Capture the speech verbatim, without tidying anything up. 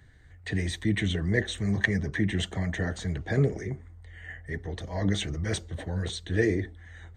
Today's futures are mixed when looking at the futures contracts independently. April to August are the best performers today,